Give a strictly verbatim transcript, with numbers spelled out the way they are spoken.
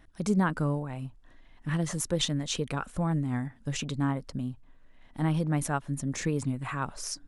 I did not go away. I had a suspicion that she had got Thorn there, though she denied it to me, and I hid myself in some trees near the house,